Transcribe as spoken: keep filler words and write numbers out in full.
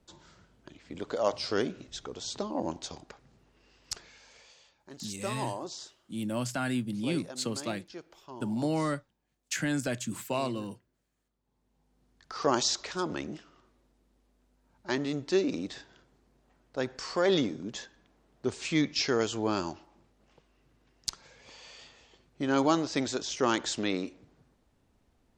And if you look at our tree, it's got a star on top. And stars, yeah. you know, it's not even you. So it's like the more trends that you follow, Christ's coming, and indeed, they prelude the future as well. You know, one of the things that strikes me